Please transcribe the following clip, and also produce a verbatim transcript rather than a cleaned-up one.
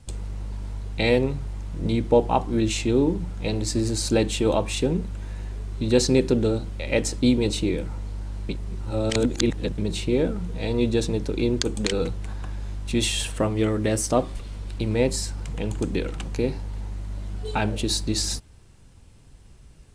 and the pop-up will show, and this is a slideshow option. You just need to do add image here, uh, image here, and you just need to input the choose from your desktop image and put there. Okay, I'm just this